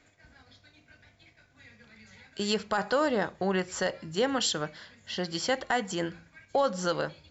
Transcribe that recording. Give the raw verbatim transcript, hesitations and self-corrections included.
евпатория улица демышева шестьдесят один отзывы